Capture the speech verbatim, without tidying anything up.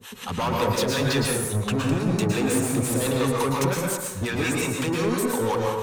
About the challenges including delays in signing of contracts, delays in payments, or